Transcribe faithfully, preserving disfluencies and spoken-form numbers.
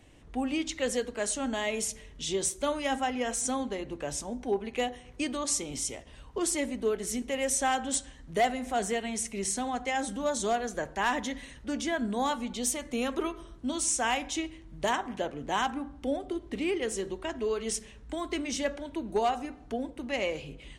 políticas educacionais, gestão e avaliação da educação pública e docência. Os servidores interessados devem fazer a inscrição até às duas horas da tarde do dia nove de setembro no site w w w ponto trilhas educadores ponto m g ponto gov ponto b r.